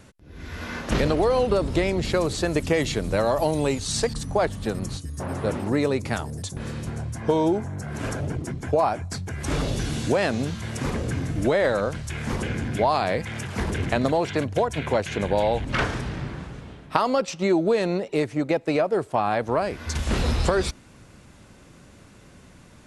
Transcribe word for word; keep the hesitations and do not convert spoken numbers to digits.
In the world of game show syndication, there are only six questions that really count. Who, what, when, where, why, and the most important question of all, how much do you win if you get the other five right? First,